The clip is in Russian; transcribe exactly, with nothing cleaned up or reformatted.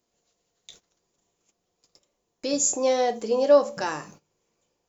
песня тренировка